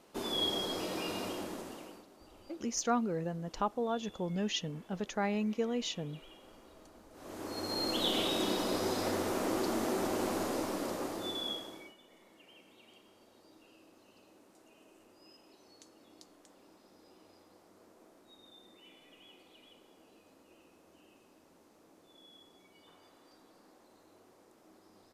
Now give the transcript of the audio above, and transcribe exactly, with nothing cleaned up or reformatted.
Slightly stronger than the topological notion of a triangulation.